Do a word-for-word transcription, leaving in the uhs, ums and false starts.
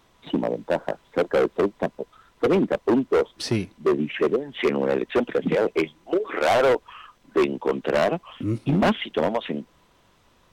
ventaja, cerca de treinta puntos sí. de diferencia en una elección presidencial. Es muy raro de encontrar, uh-huh. y más si tomamos en